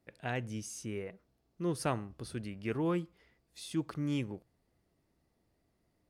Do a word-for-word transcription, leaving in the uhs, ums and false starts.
Одиссея. Ну, сам посуди, герой всю книгу